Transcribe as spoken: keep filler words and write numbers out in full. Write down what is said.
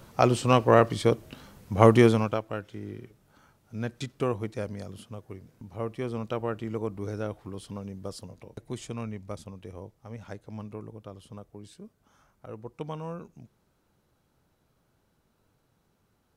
আলোচনা কৰাৰ পিছত ভাৰতীয় জনতা পাৰ্টিৰ নেতৃত্বৰ সৈতে আমি আলোচনা কৰিম ভাৰতীয় জনতা পাৰ্টিৰ লগত দুই হাজাৰ ষোল্ল চনৰ নিৰ্বাচনত একৈশ চনৰ নিৰ্বাচনতে হওক আমি হাই কমাণ্ডৰ লগত আলোচনা কৰিছোঁ আৰু বৰ্তমানৰ